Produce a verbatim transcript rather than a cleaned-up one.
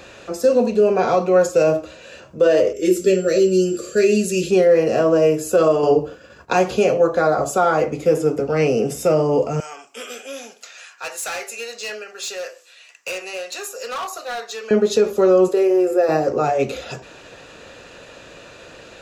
I'm still gonna be doing my outdoor stuff, but it's been raining crazy here in L A, so I can't work out outside because of the rain. So um, I decided to get a gym membership, and then just and also got a gym membership for those days that like